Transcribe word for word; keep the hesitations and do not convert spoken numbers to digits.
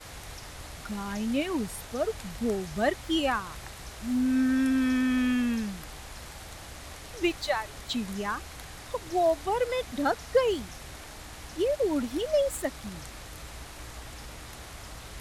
गाय ने उस पर गोबर किया। बेचारी चिड़िया गोबर में ढक गई, ये उड़ ही नहीं सकी।